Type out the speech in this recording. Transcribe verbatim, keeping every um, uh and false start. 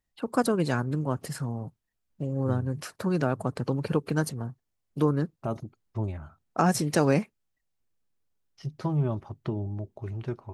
효과적이지 않는 것 같아서. 오, 음, 나는 두통이 나을 것 같아. 너무 괴롭긴 하지만. 너는? 나도 두통이야. 아, 진짜 왜? 두통이면 밥도 못 먹고 힘들 것